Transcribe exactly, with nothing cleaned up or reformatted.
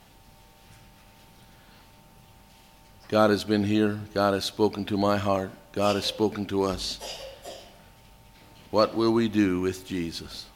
God has been here. God has spoken to my heart. God has spoken to us. What will we do with Jesus?